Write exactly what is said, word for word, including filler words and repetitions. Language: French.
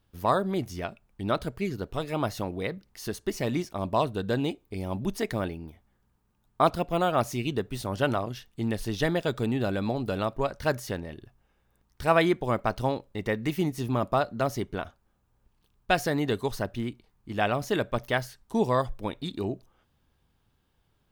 VARmedia, une entreprise de programmation web qui se spécialise en base de données et en boutique en ligne. Entrepreneur en série depuis son jeune âge, il ne s'est jamais reconnu dans le monde de l'emploi traditionnel. Travailler pour un patron n'était définitivement pas dans ses plans. Passionné de course à pied, il a lancé le podcast coureur point i o